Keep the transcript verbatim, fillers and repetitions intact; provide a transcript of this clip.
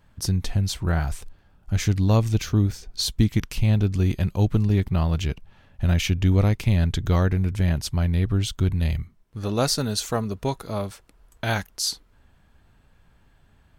its intense wrath. I should love the truth, speak it candidly, and openly acknowledge it, and I should do what I can to guard and advance my neighbor's good name. The lesson is from the book of Acts.